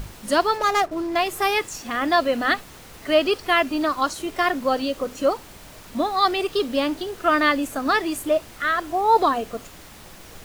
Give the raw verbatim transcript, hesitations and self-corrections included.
जब मलाई उन्नाइस सय छ्यानब्बेमा क्रेडिट कार्ड दिन अस्वीकार गरिएको थियो, म अमेरिकी ब्याङ्किङ प्रणालीसँग रिसले आगो भएको थियो।